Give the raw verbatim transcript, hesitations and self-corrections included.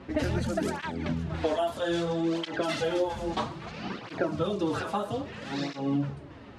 Por hacer un campeón, campeón de un jefazo.